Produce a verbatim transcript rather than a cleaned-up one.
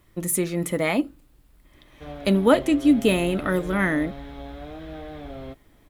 decision today? And what did you gain or learn